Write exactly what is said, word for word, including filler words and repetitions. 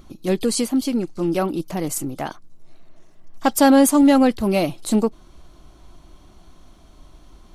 열두 시 삼십육 분경 이탈했습니다. 합참은 성명을 통해 중국